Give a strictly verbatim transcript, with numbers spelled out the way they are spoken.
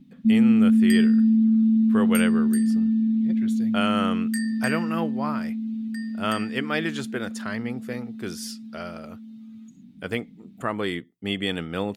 in the theater for whatever reason. Interesting. Um, I don't know why. Um, it might have just been a timing thing because uh, I think probably me being in military